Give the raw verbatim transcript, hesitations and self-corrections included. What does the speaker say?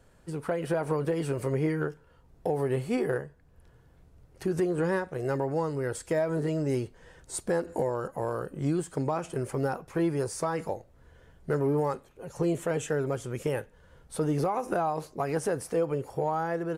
The crankshaft rotation from here over to here, two things are happening. Number one, we are scavenging the spent or, or used combustion from that previous cycle. Remember, we want a clean, fresh air as much as we can. So the exhaust valves, like I said, stay open quite a bit